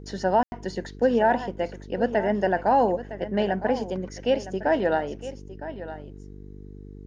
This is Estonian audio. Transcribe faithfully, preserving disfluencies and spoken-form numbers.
valitsuse vahetus üks põhiarhitekt ja võtad endale ka au, et meil on presidendiks Kersti Kaljulaid.